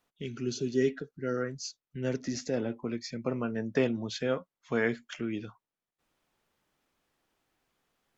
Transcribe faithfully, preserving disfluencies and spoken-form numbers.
Incluso Jacob Lawrence, un artista de la colección permanente del museo, fue excluido.